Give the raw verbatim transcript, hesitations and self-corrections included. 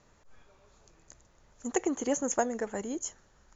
мне так интересно с вами говорить